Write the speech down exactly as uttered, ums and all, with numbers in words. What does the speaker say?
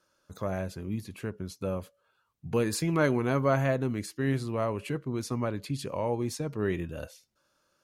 class and we used to trip and stuff. But it seemed like whenever I had them experiences where I was tripping with somebody, the teacher always separated us.